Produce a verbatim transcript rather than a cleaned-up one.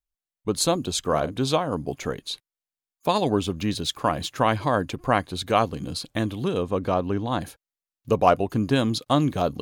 but some describe desirable traits. Followers of Jesus Christ try hard to practice godliness and live a godly life. The Bible condemns ungodly